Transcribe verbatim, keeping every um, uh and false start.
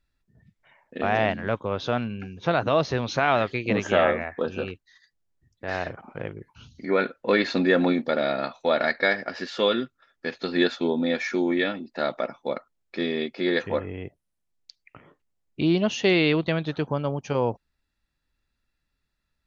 Eh, Bueno, loco, son, son las doce de un sábado, ¿qué un quiere que sábado, haga? puede ser. Y, claro, eh, Igual hoy es un día muy para jugar. Acá hace sol, pero estos días hubo media lluvia y estaba para jugar. ¿Qué, qué querías jugar? sí. Y no sé, últimamente estoy jugando mucho